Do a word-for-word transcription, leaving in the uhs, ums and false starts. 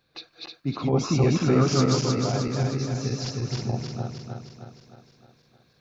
because he is